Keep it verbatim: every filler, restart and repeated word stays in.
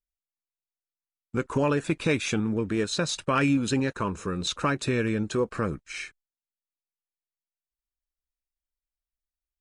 The qualification will be assessed by using a conference criterion to approach.